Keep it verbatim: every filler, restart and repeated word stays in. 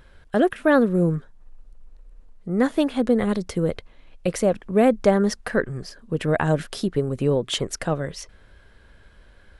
I looked around the room. Nothing had been added to it, except red damask curtains, which were out of keeping with the old chintz covers.